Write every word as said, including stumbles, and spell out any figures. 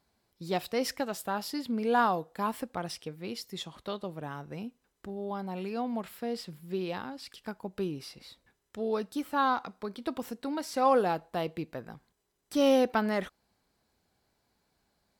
Για αυτές τις καταστάσεις μιλάω κάθε Παρασκευή στις οκτώ το βράδυ, που αναλύω μορφές βίας και κακοποίησης, που εκεί, θα, που εκεί τοποθετούμε σε όλα τα επίπεδα. Και επανέρχομαι.